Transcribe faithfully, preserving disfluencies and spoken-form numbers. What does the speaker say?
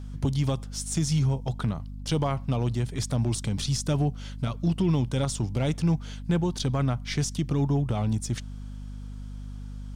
podívat z cizího okna. Třeba na lodě v istanbulském přístavu, na útulnou terasu v Brightonu nebo třeba na šestiproudou dálnici v